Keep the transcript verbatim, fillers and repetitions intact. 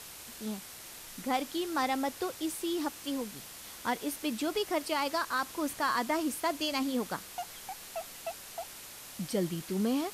सकती हैं। घर की मरम्मत तो इसी हफ्ते होगी और इस पे जो भी खर्चा आएगा आपको उसका आधा हिस्सा देना ही होगा। जल्दी तुम्हें है